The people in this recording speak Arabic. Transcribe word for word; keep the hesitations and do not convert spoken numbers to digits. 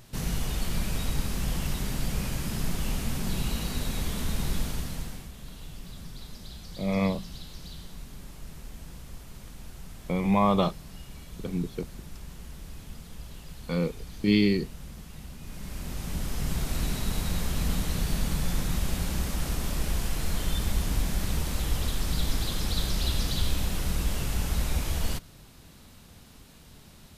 آه. ما لا عنده شك. آه. في